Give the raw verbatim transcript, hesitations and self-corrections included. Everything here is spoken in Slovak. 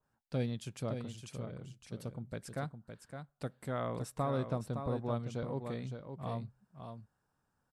To je niečo, čo, je, niečo, čo, čo, je, čo, čo je celkom pecka. Celkom pecka. Tak, tak stále je tam ten problém, že OK, že okay um, um,